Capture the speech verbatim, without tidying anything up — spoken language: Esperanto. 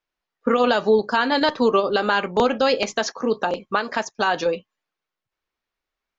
Pro la vulkana naturo la marbordoj estas krutaj, mankas plaĝoj.